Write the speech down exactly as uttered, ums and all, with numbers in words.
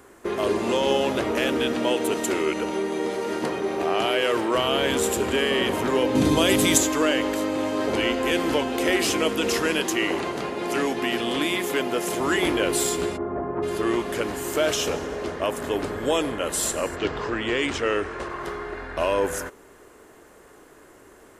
Alone and in multitude, I arise today through a mighty strength, the invocation of the Trinity, through belief in the threeness, through confession of the oneness of the Creator of